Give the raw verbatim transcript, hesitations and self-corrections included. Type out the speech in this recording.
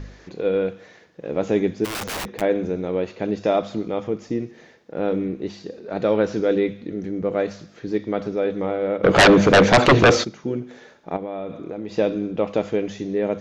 Und, äh, was ergibt Sinn, was ergibt keinen Sinn, aber ich kann dich da absolut nachvollziehen. Ähm, ich hatte auch erst überlegt, im, im Bereich Physik, Mathe, sage ich mal, rein, rein fachlich was zu tun, aber habe mich ja dann doch dafür entschieden, Lehrer